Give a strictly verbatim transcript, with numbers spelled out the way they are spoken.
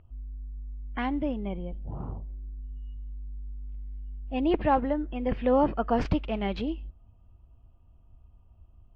and the inner ear. Any problem in the flow of acoustic energy?